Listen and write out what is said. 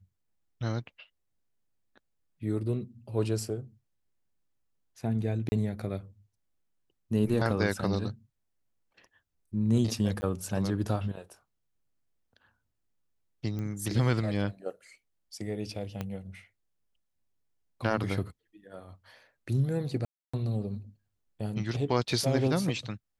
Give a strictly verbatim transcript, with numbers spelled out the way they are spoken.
Evet. Yurdun hocası. Sen gel beni yakala. Neydi Nerede yakaladı sence? yakaladı? Ne için Yine yakaladı sence? Bir olabilir. tahmin et. Bil- Sigara Bilemedim ya. içerken görmüş. Sigara içerken görmüş. Kanka Nerede? şaka gibi ya. Bilmiyorum ki, ben anlamadım. Yani Yurt hep bahçesinde olaylar falan mı sokak. içtin?